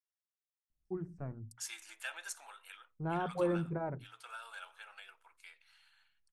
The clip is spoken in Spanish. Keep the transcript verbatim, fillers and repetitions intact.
Pulsan. Sí, literalmente es como el, el Nada otro puede lado, entrar. el otro lado del agujero negro, porque